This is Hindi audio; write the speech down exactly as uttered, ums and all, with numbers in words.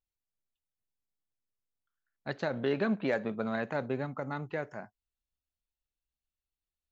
अच्छा, बेगम की याद में बनवाया था? बेगम का नाम क्या था?